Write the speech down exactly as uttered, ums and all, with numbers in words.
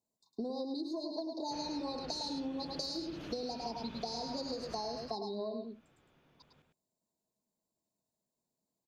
Noemí fue encontrada muerta en un hotel de la capital del estado español.